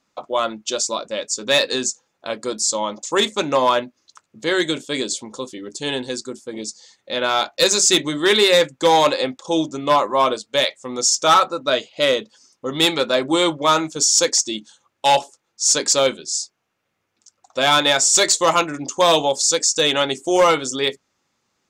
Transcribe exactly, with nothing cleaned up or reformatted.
one just like that. So that is a good sign. Three for nine. Very good figures from Cliffy, returning his good figures. And uh, as I said, we really have gone and pulled the Knight Riders back from the start that they had. Remember, they were one for sixty off six overs. They are now six for one hundred twelve off sixteen, only four overs left.